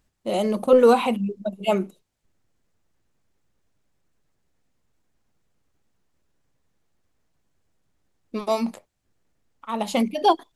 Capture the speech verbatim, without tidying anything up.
لان كل واحد بيبقى في جنب. ممكن. علشان كده